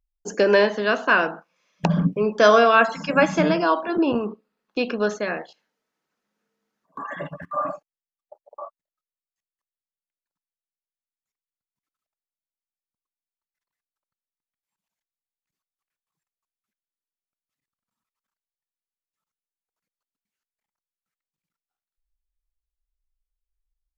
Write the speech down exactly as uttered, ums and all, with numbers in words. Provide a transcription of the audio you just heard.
música, né? Você já sabe. Então eu acho que vai ser legal pra mim. O que que você acha?